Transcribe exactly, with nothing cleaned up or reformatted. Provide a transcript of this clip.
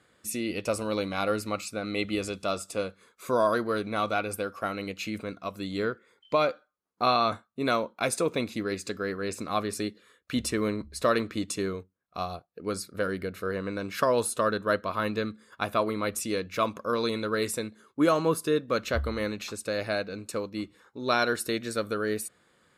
See, it doesn't really matter as much to them maybe as it does to Ferrari, where now that is their crowning achievement of the year. But, uh, you know, I still think he raced a great race, and obviously P two and starting P two uh, it was very good for him. And then Charles started right behind him. I thought we might see a jump early in the race, and we almost did, but Checo managed to stay ahead until the latter stages of the race.